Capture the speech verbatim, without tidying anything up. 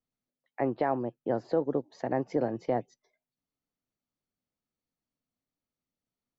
En Jaume i el seu grup seran silenciats.